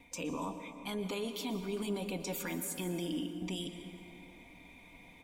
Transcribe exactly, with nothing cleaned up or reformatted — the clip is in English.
table, and they can really make a difference in the the